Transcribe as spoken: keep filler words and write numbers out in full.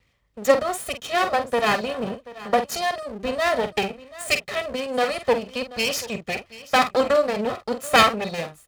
ਜਦੋਂ ਸਿੱਖਿਆ ਮੰਤਰਾਲੇ ਨੇ ਬੱਚਿਆਂ ਨੂੰ ਬਿਨਾਂ ਰੱਟੇ ਸਿੱਖਣ ਦੇ ਨਵੇਂ ਤਰੀਕੇ ਪੇਸ਼ ਕੀਤੇ ਤਾਂ ਉਦੋਂ ਮੈਨੂੰ ਉਤਸ਼ਾਹ ਮਿਲਿਆ।